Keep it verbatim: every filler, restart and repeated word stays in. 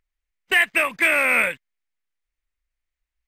That felt good!